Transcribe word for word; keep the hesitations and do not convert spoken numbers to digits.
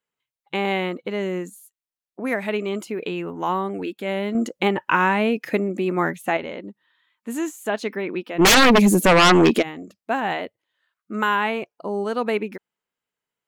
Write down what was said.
and it is, we are heading into a long weekend, and I couldn't be more excited. This is such a great weekend, not only because it's a long weekend, but my little baby girl